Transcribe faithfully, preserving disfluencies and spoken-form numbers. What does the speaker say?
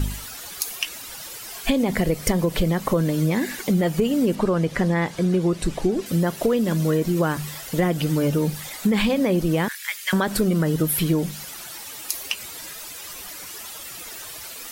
Hena karektango kena kona inya na thiini kuronekana ni gutuku na kwina mweri wa rangi mweru na hena iria na matu ni mairu biu.